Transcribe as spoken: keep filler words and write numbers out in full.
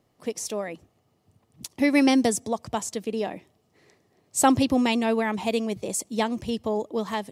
Quick story. Who remembers Blockbuster Video? Some people may know where I'm heading with this. Young people will have